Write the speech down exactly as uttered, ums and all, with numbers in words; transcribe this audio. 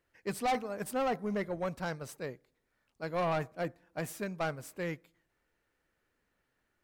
It's like it's not like we make a one-time mistake. Like, oh, I, I, I sinned by mistake.